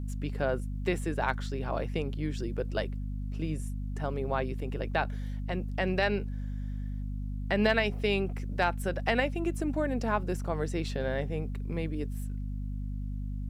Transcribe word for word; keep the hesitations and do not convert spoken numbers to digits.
because this is actually how I think usually, but like, please tell me why you think it like that. And and then and then I think that's it. And I think it's important to have this conversation. And I think maybe it's